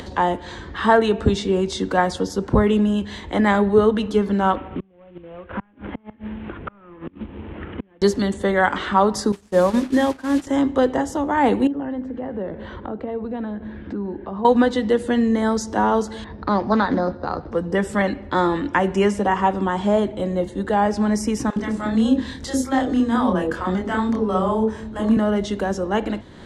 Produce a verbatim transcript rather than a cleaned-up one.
I highly appreciate you guys for supporting me, and I will be giving out more nail content. Um, I've just been figuring out how to film nail content, but that's all right. We learning together, okay? We're gonna do a whole bunch of different nail styles. Um, well, not nail styles, but different um, ideas that I have in my head. And if you guys want to see something from me, just let me know. Like, comment down below. Let me know that you guys are liking it.